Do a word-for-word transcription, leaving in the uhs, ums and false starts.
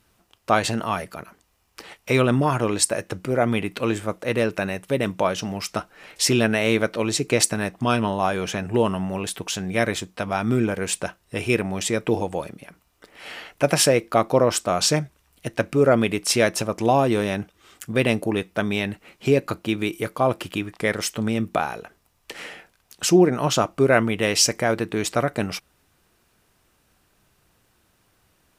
tai sen aikana. Ei ole mahdollista, että pyramidit olisivat edeltäneet vedenpaisumusta, sillä ne eivät olisi kestäneet maailmanlaajuisen luonnonmullistuksen järisyttävää myllerrystä ja hirmuisia tuhovoimia. Tätä seikkaa korostaa se, että pyramidit sijaitsevat laajojen, veden kuljettamien hiekkakivi- ja kalkkikivikerrostumien päällä. Suurin osa pyramideissa käytetyistä rakennus